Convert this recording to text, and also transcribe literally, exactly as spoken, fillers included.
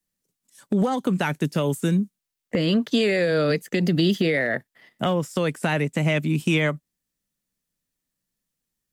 Welcome, Doctor Tolson. Thank you. It's good to be here. Oh, so excited to have you here.